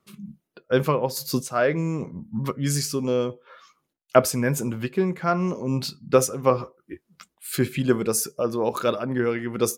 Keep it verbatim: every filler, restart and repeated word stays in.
einfach auch so zu zeigen, wie sich so eine Abstinenz entwickeln kann und das einfach für viele wird das, also auch gerade Angehörige, wird das